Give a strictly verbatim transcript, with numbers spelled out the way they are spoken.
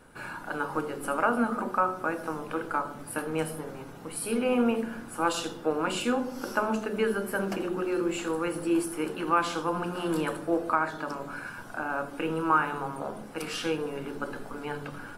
находятся в разных руках, поэтому только совместными усилиями, с вашей помощью, потому что без оценки регулирующего воздействия и вашего мнения по каждому э, принимаемому решению либо документу